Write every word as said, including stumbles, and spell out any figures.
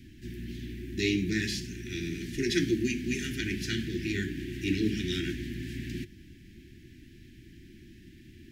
they invest. Uh, for example, we, we have an example here in Old Havana.